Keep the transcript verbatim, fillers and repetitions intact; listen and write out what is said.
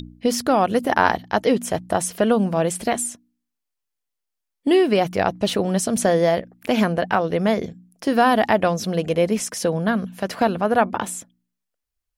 hur skadligt det är att utsättas för långvarig stress. Nu vet jag att personer som säger "det händer aldrig mig" tyvärr är de som ligger i riskzonen för att själva drabbas.